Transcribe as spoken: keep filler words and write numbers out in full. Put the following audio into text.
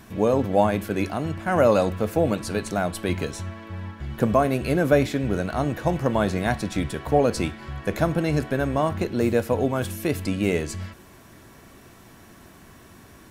worldwide for the unparalleled performance of its loudspeakers. Combining innovation with an uncompromising attitude to quality, the company has been a market leader for almost fifty years